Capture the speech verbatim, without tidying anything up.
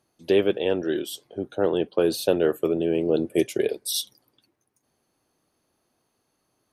David Andrews, who currently plays centre for the New England Patriots.